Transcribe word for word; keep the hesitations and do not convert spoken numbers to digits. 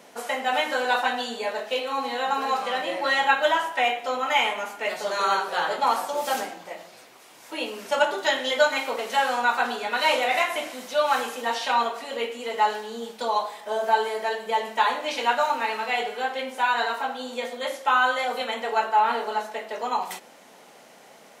Sostentamento della famiglia, perché i nonni avevano morti, erano in guerra, quell'aspetto non è un aspetto da... no, assolutamente. Quindi, soprattutto nelle donne, ecco, che già avevano una famiglia, magari le ragazze più giovani si lasciavano più retire dal mito, eh, dall'idealità, invece la donna che magari doveva pensare alla famiglia sulle spalle, ovviamente guardava anche quell'aspetto economico.